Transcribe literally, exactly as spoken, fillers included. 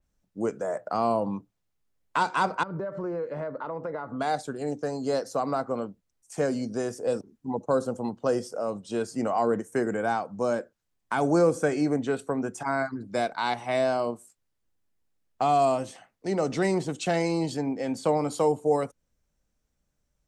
with that. Um, I, I, I definitely have, I don't think I've mastered anything yet, so I'm not going to tell you this as from a person from a place of just, you know, already figured it out. But I will say, even just from the times that I have, uh, you know, dreams have changed and, and so on and so forth.